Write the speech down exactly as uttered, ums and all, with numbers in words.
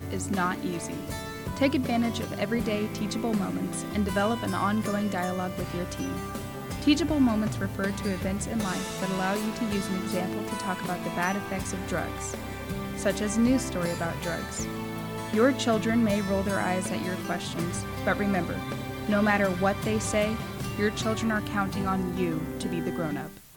is not easy. Take advantage of everyday teachable moments and develop an ongoing dialogue with your team. Teachable moments refer to events in life that allow you to use an example to talk about the bad effects of drugs, such as a news story about drugs. Your children may roll their eyes at your questions, but remember, no matter what they say, your children are counting on you to be the grown-up.